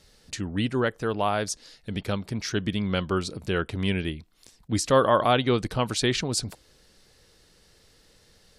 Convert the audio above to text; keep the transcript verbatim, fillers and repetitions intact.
to redirect their lives and become contributing members of their community. We start our audio of the conversation with some